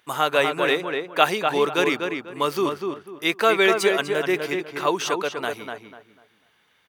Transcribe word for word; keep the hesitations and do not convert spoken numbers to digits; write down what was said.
महागाईमुळे काही गोरगरीब मजूर एका वेळचे अन्न देखील खाऊ शकत नाही.